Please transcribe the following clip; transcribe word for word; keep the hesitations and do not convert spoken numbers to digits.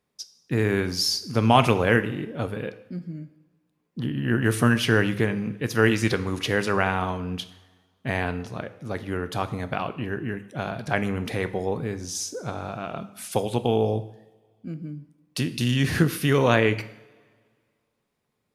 is the modularity of it. Mm-hmm. Your your furniture, you can. It's very easy to move chairs around, and like like you were talking about, your your uh, dining room table is uh, foldable. Mm-hmm. Do do you feel like